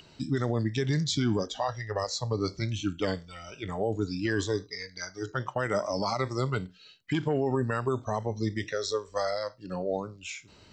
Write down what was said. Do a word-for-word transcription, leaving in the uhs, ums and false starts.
You know, when we get into uh, talking about some of the things you've done, uh, you know, over the years, and, and uh, there's been quite a, a lot of them, and people will remember probably because of, uh, you know, Orange